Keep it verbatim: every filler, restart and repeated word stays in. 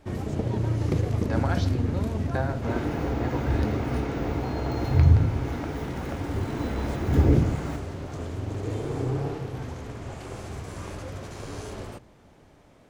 Домашний? Ну, да, да.